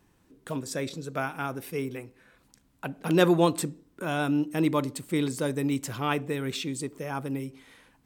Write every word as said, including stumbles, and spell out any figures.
conversations about how they're feeling. I, I never want to um, anybody to feel as though they need to hide their issues if they have any.